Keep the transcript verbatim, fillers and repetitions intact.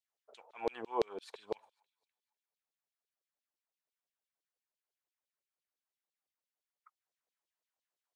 À mon niveau, euh, excuse-moi.